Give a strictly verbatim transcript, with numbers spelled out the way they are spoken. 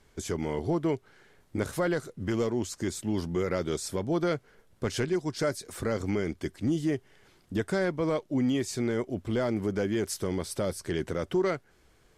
сёмага году на хвалях беларускай службы радыёсвабода пачалі гучаць фрагменты кнігі, якая была унесеная ў план выдавецтва «Мастацкая літаратура»